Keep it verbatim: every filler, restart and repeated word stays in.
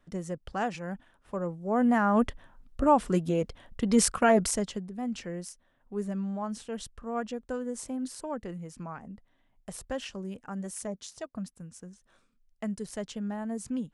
It is a pleasure for a worn-out profligate to describe such adventures with a monstrous project of the same sort in his mind, especially under such circumstances, and to such a man as me.